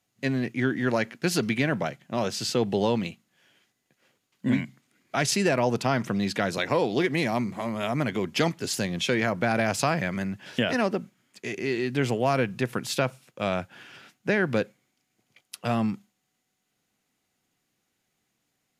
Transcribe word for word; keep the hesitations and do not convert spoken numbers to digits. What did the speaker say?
and you're you're like, this is a beginner bike. Oh, this is so below me. Mm. We, I see that all the time from these guys. Like, oh, look at me. I'm I'm, I'm going to go jump this thing and show you how badass I am. And yeah. you know, the it, it, there's a lot of different stuff uh, there, but um,